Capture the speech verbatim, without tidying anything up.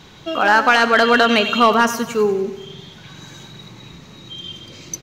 कला कला बड़ बड़ मेघ भासुचु।